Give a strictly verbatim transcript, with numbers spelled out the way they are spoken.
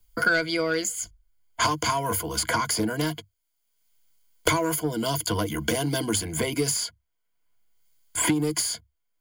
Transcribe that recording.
of yours. How powerful is Cox Internet? Powerful enough to let your band members in Vegas, Phoenix,